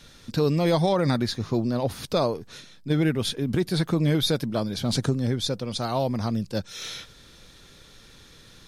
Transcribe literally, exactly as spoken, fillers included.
tunna, och jag har den här diskussionen ofta. Nu är det då brittiska kungahuset, ibland är det svenska kungahuset, och de säger ja men han är inte